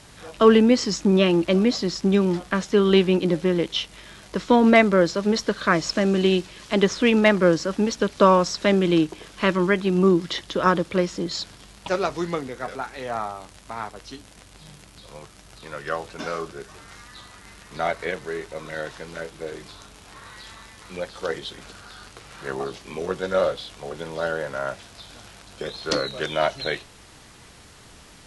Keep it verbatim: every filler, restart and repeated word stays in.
Only Missus Nyang and Missus Nhung are still living in the village. The four members of Mister Khai's family and the three members of Mister To's family have already moved to other places. Rất là vui mừng được gặp lại bà và chị. You know, y'all to know that not every American that day went crazy. There were more than us, more than Larry and I, that uh, did not take